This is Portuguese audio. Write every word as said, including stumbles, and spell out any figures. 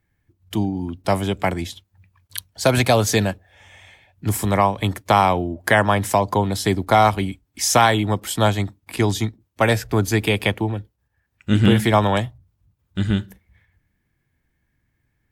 tu estavas a par disto. Sabes aquela cena no funeral em que está o Carmine Falcone a sair do carro e, e sai uma personagem que eles parece que estão a dizer que é a Catwoman, uhum. e depois afinal não é? Uhum.